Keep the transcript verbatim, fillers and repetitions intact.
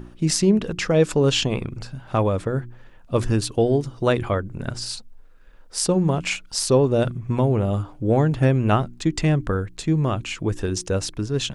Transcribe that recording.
He seemed a trifle ashamed, however, of his old lightheartedness, so much so that Mona warned him not to tamper too much with his disposition.